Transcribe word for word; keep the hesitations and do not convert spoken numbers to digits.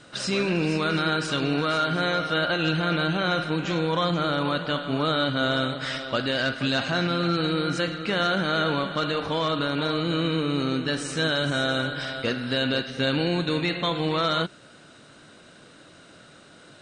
وما سواها فألهمها فجورها وتقواها قد أفلح من زكاها وقد خاب من دساها كذبت ثمود بطغواها